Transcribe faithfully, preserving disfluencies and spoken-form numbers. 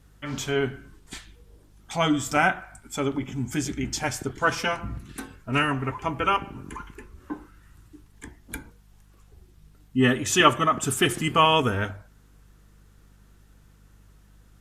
I'm going to close that so that we can physically test the pressure, and now I'm going to pump it up. Yeah, you see I've gone up to fifty bar there.